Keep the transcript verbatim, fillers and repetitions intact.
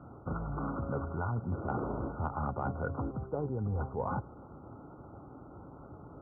Mit Leidenschaft verarbeitet. Stell dir mehr vor.